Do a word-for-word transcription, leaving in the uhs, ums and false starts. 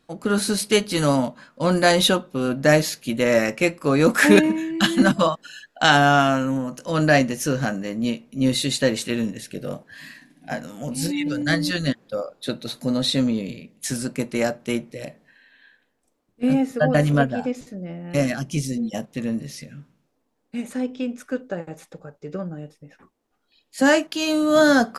クロスステッチのオンラインショップ大好きで、結構よく、えあー、の、あの、オンラインで通販でに入手したりしてるんですけど、あの、もうえ随分何十ー、年とちょっとこの趣味続けてやっていて、えー、すごい未だに素まだ、敵ですね。えー飽きずにやってるんですよ。え、最近作ったやつとかってどんなやつですか？最近は